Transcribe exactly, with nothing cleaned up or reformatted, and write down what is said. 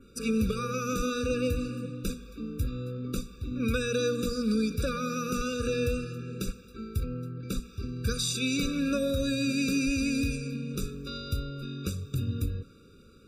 Schimbare, mereu în uitare, ca și noi.